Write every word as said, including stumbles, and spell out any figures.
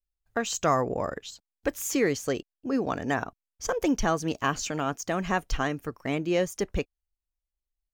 or Star Wars? But seriously, we want to know. Something tells me astronauts don't have time for grandiose depictions